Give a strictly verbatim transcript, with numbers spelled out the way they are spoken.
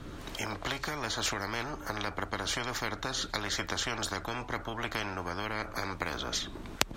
Implica l'assessorament en la preparació d'ofertes a licitacions de compra pública innovadora a empreses.